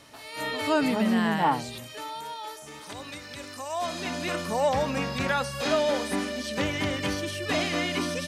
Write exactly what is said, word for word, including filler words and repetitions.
Remue-Ménage. Komm mit mir, komm mit mir, komm mit mir aufs Floß. Ich will dich, ich will dich, ich